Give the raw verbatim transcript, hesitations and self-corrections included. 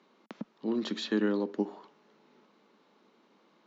лунтик серия лопух